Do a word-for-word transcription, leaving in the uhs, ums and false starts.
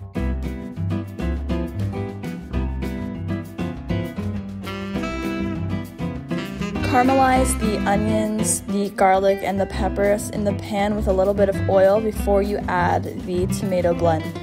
Caramelize the onions, the garlic, and the peppers in the pan with a little bit of oil before you add the tomato blend.